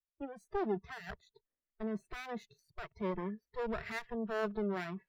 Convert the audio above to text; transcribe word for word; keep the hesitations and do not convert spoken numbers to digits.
He was still detached, an astonished spectator, still but half involved in life,